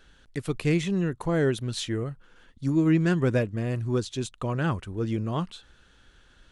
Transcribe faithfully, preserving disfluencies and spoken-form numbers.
If occasion requires, monsieur, you will remember that man who has just gone out, will you not?"